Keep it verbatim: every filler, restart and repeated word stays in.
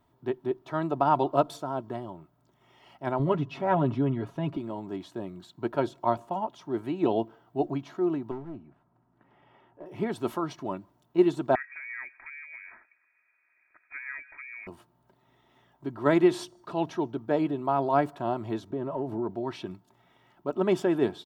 that, that turn the Bible upside down. And I want to challenge you in your thinking on these things, because our thoughts reveal what we truly believe. Here's the first one. It is about the greatest cultural debate in my lifetime has been over abortion. But let me say this.